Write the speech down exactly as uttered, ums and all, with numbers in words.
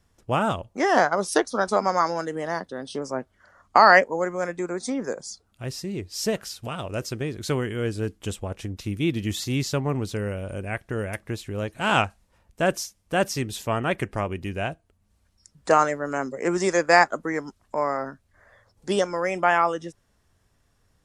Wow. Yeah, I was six when I told my mom I wanted to be an actor, and she was like, all right, well, what are we going to do to achieve this? I see. Six. Wow, that's amazing. So is it just watching T V? Did you see someone? Was there a, an actor or actress you're like, ah, that's that seems fun. I could probably do that. Don't even remember. It was either that or be a, or be a marine biologist.